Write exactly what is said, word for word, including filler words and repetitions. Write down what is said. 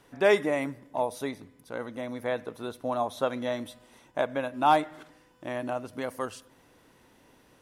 day game all season. So every game we've had up to this point, all seven games, have been at night. And uh, this will be our first